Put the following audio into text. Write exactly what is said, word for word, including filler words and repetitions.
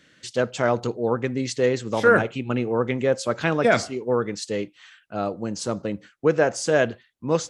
stepchild to Oregon these days with all sure. the Nike money Oregon gets. So I kind of like yeah. to see Oregon State uh, win something. With that said, most